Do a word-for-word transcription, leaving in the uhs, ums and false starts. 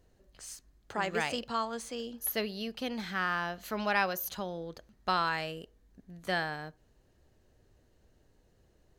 privacy right. policy. So you can have, from what I was told by the